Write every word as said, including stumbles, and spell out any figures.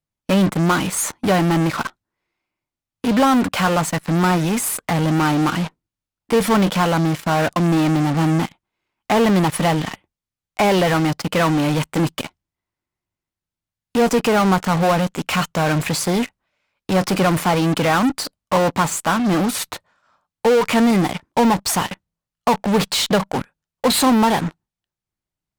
Jag är inte majs, jag är människa. Ibland kallas jag för majis eller maj-maj. Det får ni kalla mig för om ni är mina vänner. Eller mina föräldrar. Eller om jag tycker om er jättemycket. Jag tycker om att ha håret i kattöronfrisyr. Jag tycker om färgen grönt och pasta med ost. Och kaniner och mopsar. Och witchdockor. Och sommaren.